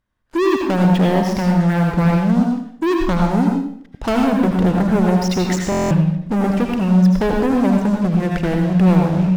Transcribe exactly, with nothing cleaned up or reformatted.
apologize, staring around blindly. You follow? Polly looked over her lips to explain, when Mister King's portly handsome figure appeared in the doorway.